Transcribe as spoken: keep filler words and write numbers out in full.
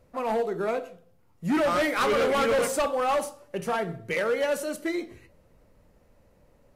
I'm going to hold a grudge? You don't uh, think I'm going to want to go somewhere else and try and bury S S P?